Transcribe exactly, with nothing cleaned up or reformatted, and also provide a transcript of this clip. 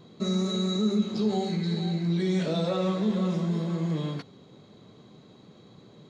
أنتم